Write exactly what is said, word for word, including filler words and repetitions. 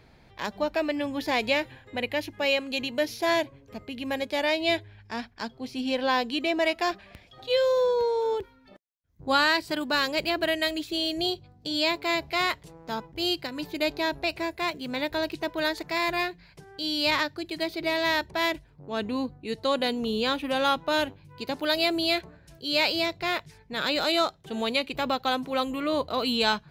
Aku akan menunggu saja mereka supaya menjadi besar. Tapi gimana caranya? Ah, aku sihir lagi deh mereka. Cute. Wah, seru banget ya berenang di sini. Iya kakak, tapi kami sudah capek kakak. Gimana kalau kita pulang sekarang? Iya, aku juga sudah lapar. Waduh, Yuto dan Mia sudah lapar. Kita pulang ya Mia. Iya, iya kak. Nah ayo, ayo. Semuanya kita bakalan pulang dulu. Oh iya,